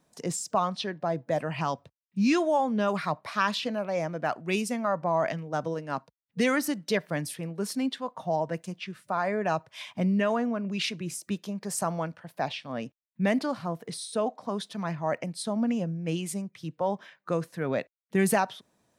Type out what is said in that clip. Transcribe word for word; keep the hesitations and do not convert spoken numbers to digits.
is sponsored by BetterHelp. You all know how passionate I am about raising our bar and leveling up. There is a difference between listening to a call that gets you fired up and knowing when we should be speaking to someone professionally. Mental health is so close to my heart, and so many amazing people go through it. There's absolutely